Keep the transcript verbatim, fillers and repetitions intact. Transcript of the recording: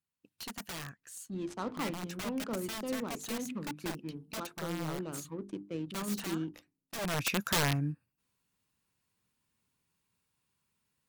而手提電工具雖為雙重節源或具有良好疊備裝置，